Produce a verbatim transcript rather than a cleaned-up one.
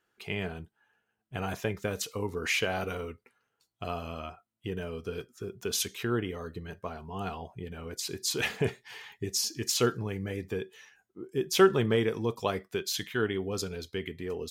can. And I think that's overshadowed, uh, you know, the, the, the security argument by a mile. You know, it's, it's, it's, it's certainly made that, it certainly made it look like that security wasn't as big a deal as